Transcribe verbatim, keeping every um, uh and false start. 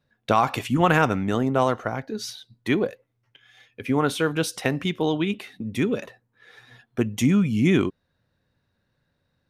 Doc, if you want to have a million dollar practice, do it. If you want to serve just ten people a week, do it. But do you